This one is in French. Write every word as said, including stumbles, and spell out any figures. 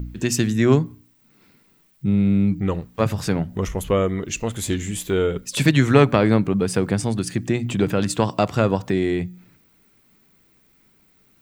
Écouter ses vidéos ? Mmh, non. Pas forcément. Moi, je pense pas. Je pense que c'est juste. Euh... Si tu fais du vlog, par exemple, bah, ça n'a aucun sens de scripter. Tu dois faire l'histoire après avoir tes.